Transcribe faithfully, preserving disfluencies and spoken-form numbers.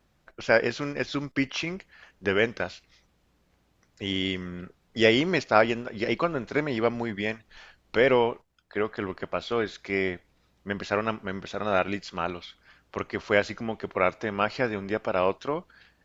O sea, es un, es un pitching de ventas. Y, y ahí me estaba yendo, y ahí cuando entré me iba muy bien, pero creo que lo que pasó es que me empezaron a, me empezaron a dar leads malos, porque fue así como que por arte de magia de un día para otro